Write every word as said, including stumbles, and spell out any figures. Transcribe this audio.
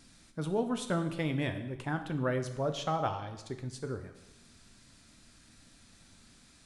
As Wolverstone came in, the captain raised bloodshot eyes to consider him.